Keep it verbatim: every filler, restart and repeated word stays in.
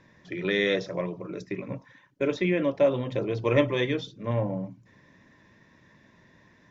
su iglesia o algo por el estilo, ¿no? Pero sí yo he notado muchas veces, por ejemplo, ellos no,